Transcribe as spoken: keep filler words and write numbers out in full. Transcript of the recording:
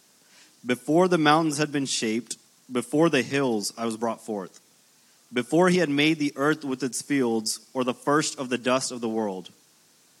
Before the mountains had been shaped, before the hills I was brought forth. Before he had made the earth with its fields, or the first of the dust of the world.